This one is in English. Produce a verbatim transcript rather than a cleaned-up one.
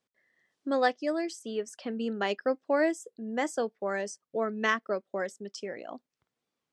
Molecular sieves can be microporous, mesoporous, or macroporous material.